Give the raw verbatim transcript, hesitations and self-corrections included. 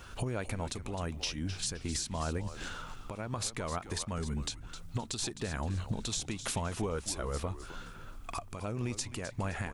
"Hoy, I cannot oblige you," said he, smiling, "but I must go at this moment. Not to sit down, not to speak five words, however, but only to get my hat